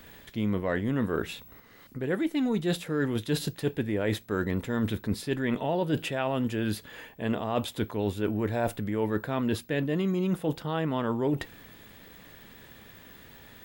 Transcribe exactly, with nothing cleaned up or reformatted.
scheme of our universe. But everything we just heard was just the tip of the iceberg in terms of considering all of the challenges and obstacles that would have to be overcome to spend any meaningful time on a road